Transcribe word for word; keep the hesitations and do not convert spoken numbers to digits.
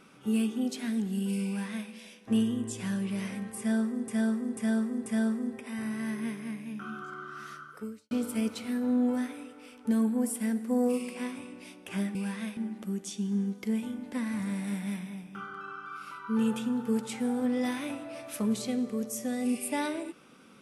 也一场意外，你悄然走走走走开，故事在城外，浓雾散不开，看完不清对白，你听不出来，风声不存在。